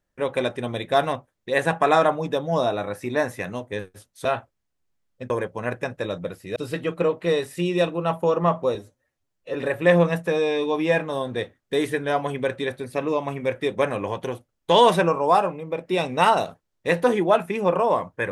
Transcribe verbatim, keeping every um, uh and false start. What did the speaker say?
Creo que latinoamericano, esa palabra muy de moda, la resiliencia, ¿no? Que es, o sea, sobreponerte ante la adversidad. Entonces yo creo que sí, de alguna forma, pues el reflejo en este gobierno donde te dicen, le vamos a invertir esto en salud, vamos a invertir, bueno, los otros, todos se lo robaron, no invertían nada. Estos igual fijo roban, pero